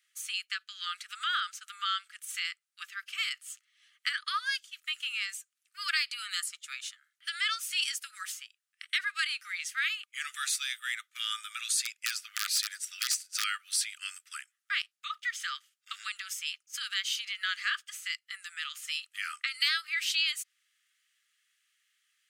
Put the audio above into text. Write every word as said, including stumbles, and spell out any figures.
seat that belonged to the mom so the mom could sit with her kids. And all I keep thinking is, what would I do in that situation? The middle seat is the worst seat. Everybody agrees, right? Universally agreed upon, the middle seat is the worst seat. It's the least desirable seat on the plane. Right. Booked herself a window seat so that she did not have to sit in the middle seat. Yeah. And now here she is